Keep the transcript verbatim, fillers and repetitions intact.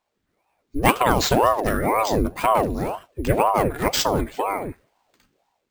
They can also own the walls and the power, giving them excellent fun.